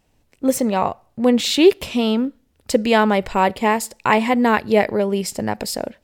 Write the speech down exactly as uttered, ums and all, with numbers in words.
Listen, y'all, when she came to be on my podcast, I had not yet released an episode.